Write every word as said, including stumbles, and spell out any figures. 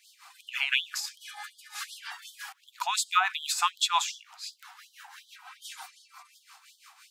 paintings close by me, some children.